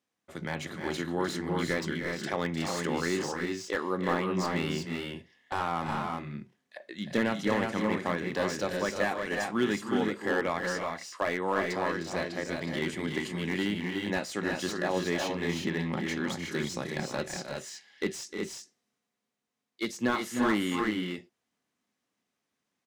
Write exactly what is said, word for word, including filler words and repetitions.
with Magic or Wizard Wars, and when you guys are telling these stories, it reminds me, um, they're not the only company probably that does stuff like that, but it's really cool that Paradox prioritizes that type of engagement with the community, and that sort of just elevation and giving lectures and things like that. That's, that's, it's, it's, it's not free.